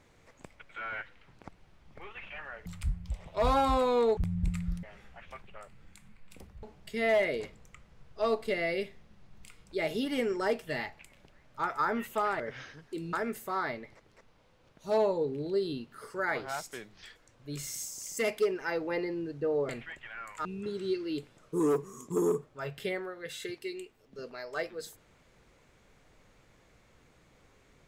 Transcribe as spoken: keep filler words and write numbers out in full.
Move the camera. Oh! I fucked it up. Okay. Okay. Yeah, he didn't like that. I I'm fine. I'm fine. Holy Christ. What happened? The second I went in the door, immediately, my camera was shaking, the, my light was...